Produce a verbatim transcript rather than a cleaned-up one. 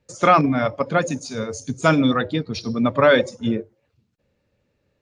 странно потратить специальную ракету, чтобы направить и